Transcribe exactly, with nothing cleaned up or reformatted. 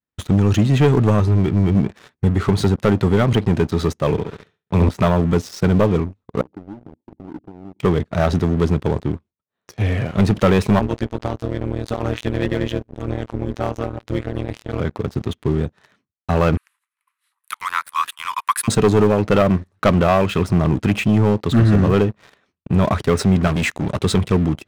To jste mělo říct, že od vás, my, my, my bychom se zeptali, to vy nám řekněte, co se stalo. On s náma vůbec se nebavil. Člověk, a já si to vůbec nepamatuju. Oni se ptali, jestli mám boty po tátovi nebo něco, ale ještě nevěděli, že on je jako můj táta, a to bych ani nechtěl, jako ať se to spojuje. Ale to bylo nějak zvláštní, no a pak jsem se rozhodoval teda kam dál, šel jsem na nutričního, to jsme mm-hmm. se bavili, no a chtěl jsem jít na výšku a to jsem chtěl buď